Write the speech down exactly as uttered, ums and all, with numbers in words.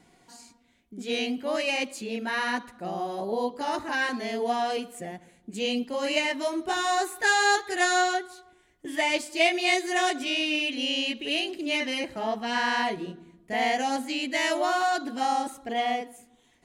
Dziękuję Ci, Matko, ukochany Ojcze, dziękuję Wam po stokroć, żeście mnie zrodzili, pięknie wychowali, teraz idę od was prec.